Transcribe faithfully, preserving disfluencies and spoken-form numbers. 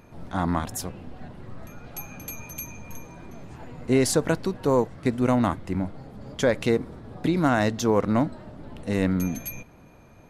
a marzo. E soprattutto che dura un attimo, cioè che prima è giorno e,